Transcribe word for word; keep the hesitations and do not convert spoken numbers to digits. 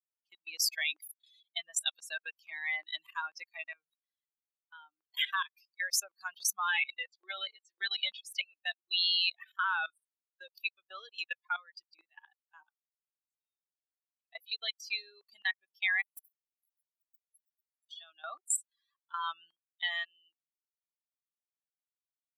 can be a strength in this episode with Karen, and how to kind of um, hack your subconscious mind. It's really, it's really interesting that we have the capability, the power to do that. Um, if you'd like to connect with Karen, show notes, um, and